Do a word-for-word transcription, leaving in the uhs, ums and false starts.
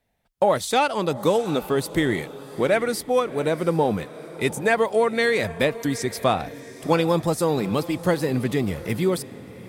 Or a shot on the goal in the first period. Whatever the sport, whatever the moment. It's never ordinary at Bet three sixty-five. twenty-one plus only. Must be present in Virginia. If you are...